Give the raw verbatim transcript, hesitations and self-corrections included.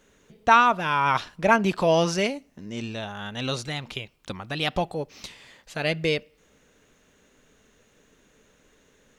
grandi cose nel, nello slam, che insomma da lì a poco sarebbe